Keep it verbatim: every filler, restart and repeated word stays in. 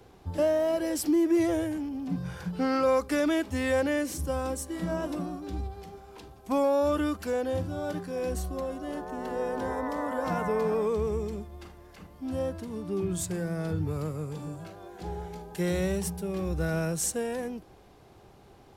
Eres mi bien, lo que me tiene extasiado. ¿Por qué negar que soy de ti enamorado? De tu dulce alma, que es toda sentida.